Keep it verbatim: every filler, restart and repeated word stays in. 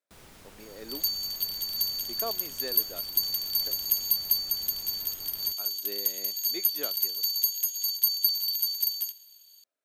או מאלו, בעיקר מזה לדעתי. אז מיק ג'אגר